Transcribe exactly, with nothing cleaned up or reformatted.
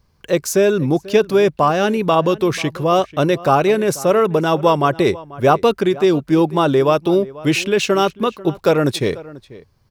Excel મુખ્યત્વે પાયાની બાબતો શીખવા અને કાર્યને સરળ બનાવવા માટે વ્યાપક રીતે ઉપયોગમાં લેવાતું વિશ્લેષણાત્મક ઉપકરણ છે.